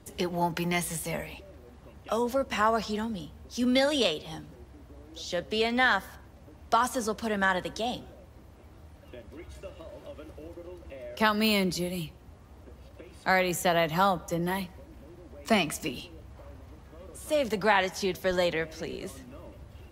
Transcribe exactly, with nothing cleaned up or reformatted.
It won't be necessary. Overpower Hiromi. Humiliate him. Should be enough. Bosses will put him out of the game. Count me in, Judy. Already said I'd help, didn't I? Thanks, V. Save the gratitude for later, please.